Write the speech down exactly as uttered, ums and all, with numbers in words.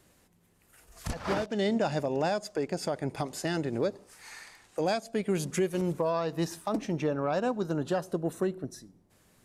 At the open end I have a loudspeaker so I can pump sound into it. The loudspeaker is driven by this function generator with an adjustable frequency.